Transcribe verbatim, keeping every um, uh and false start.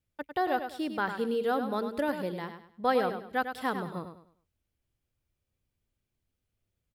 ତଟରକ୍ଷୀ ବାହିନୀର ମନ୍ତ୍ର ହେଲା ବୟମ୍ ରକ୍ଷାମଃ।